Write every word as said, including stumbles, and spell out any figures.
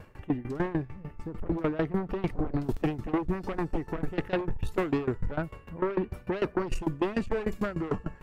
que digo, é, você pode olhar que não tem no trinta e oito nem quarenta e quatro, que é cara de pistoleiro, tá? Ou, ou é coincidência ou ele que mandou.